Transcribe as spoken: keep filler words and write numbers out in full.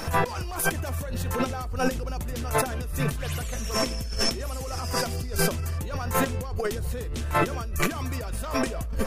One must get a friendship. When I laugh, when I link up, when I play, no time. You think flex, I can't believe. Yeah, man, all I have to say, so. Yeah, man, Zimbabwe, you say. Yeah, man, Gambia, Zambia.